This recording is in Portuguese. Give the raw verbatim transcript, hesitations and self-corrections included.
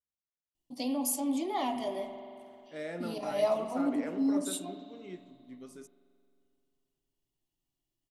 Não tem noção de nada, né? É, E não, aí, a ao gente longo sabe, do é um processo curso, muito bonito de você